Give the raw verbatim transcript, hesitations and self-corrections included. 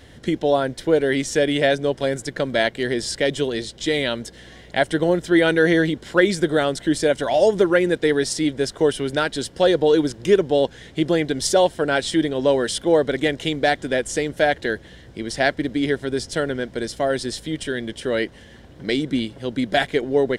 people on Twitter. He said he has no plans to come back here. His schedule is jammed. After going three under here, he praised the grounds crew, said after all of the rain that they received, this course was not just playable, it was gettable. He blamed himself for not shooting a lower score, but again came back to that same factor. He was happy to be here for this tournament, but as far as his future in Detroit, maybe he'll be back at Warwick